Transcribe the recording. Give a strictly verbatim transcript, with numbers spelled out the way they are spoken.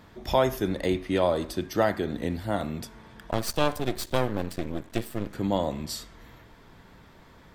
Python A P I to Dragon in hand, I started experimenting with different commands.